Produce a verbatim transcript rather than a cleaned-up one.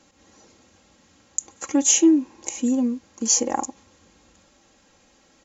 включи фильм и сериал